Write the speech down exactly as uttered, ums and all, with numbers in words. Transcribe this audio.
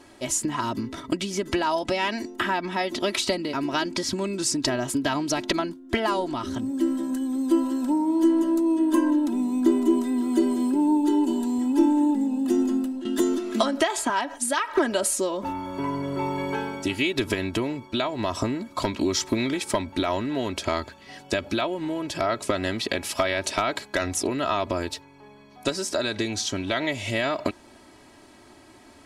Essen haben. Und diese Blaubeeren haben halt Rückstände am Rand des Mundes hinterlassen. Darum sagte man blau machen. Und deshalb sagt man das so. Die Redewendung blau machen kommt ursprünglich vom blauen Montag. Der blaue Montag war nämlich ein freier Tag, ganz ohne Arbeit. Das ist allerdings schon lange her und